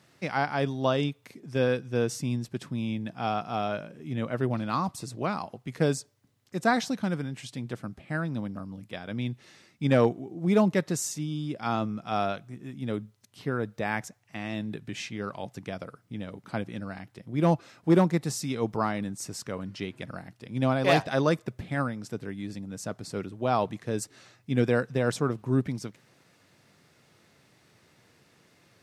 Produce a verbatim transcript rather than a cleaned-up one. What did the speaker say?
I, I like the the scenes between uh, uh, you know everyone in ops as well, because it's actually kind of an interesting different pairing than we normally get. I mean, you know, we don't get to see um, uh, you know Kira, Dax, and Bashir all together, you know, kind of interacting. We don't we don't get to see O'Brien and Sisko and Jake interacting, you know. And I yeah. like I like the pairings that they're using in this episode as well, because you know they're they're sort of groupings of